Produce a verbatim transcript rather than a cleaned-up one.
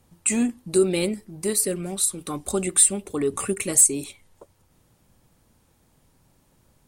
Du domaine, deux seulement sont en production pour le cru classé.